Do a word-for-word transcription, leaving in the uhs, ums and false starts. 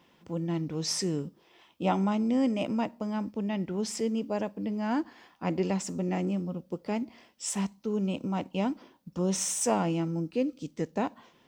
pengampunan dosa. Yang mana nikmat pengampunan dosa ni para pendengar adalah sebenarnya merupakan satu nikmat yang besar yang mungkin kita tak